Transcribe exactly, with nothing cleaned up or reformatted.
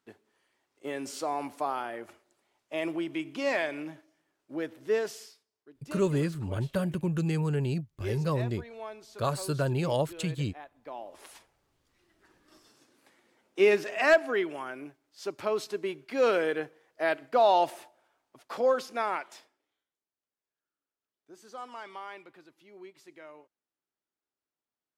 in Psalm five, and we begin with this. Microwave మంట అంటుకుంటుందేమోనని భయంగా ఉంది. కాస్త దాన్ని ఆఫ్ చెయ్యి. Is everyone supposed to be good at golf? Of course not. This is on my mind because a few weeks ago